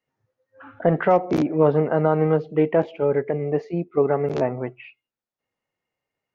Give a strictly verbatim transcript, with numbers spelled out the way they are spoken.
Entropy was an anonymous data store written in the C programming language.